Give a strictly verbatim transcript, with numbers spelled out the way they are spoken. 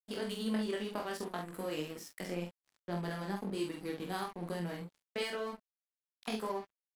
hindi mahirap yung papasukan ko eh. Kasi alam mo naman ako, baby girl din ako, ganun. Pero, ay ko,